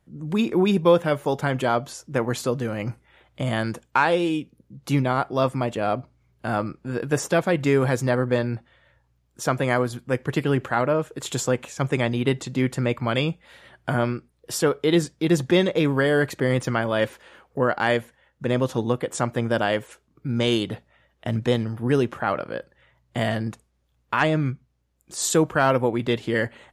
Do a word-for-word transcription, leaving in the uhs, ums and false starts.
we we both have full-time jobs that we're still doing, and I do not love my job. Um, the, the stuff I do has never been something I was like particularly proud of. It's just like something I needed to do to make money. Um, so it is it has been a rare experience in my life where I've been able to look at something that I've made and been really proud of it. And I am so proud of what we did here.